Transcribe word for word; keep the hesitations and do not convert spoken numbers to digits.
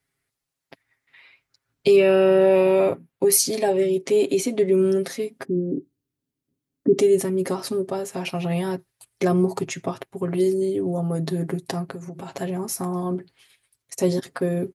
Et euh, aussi, la vérité, essaie de lui montrer que, que t'aies des amis garçons ou pas, ça change rien à l'amour que tu portes pour lui ou en mode le temps que vous partagez ensemble. C'est-à-dire que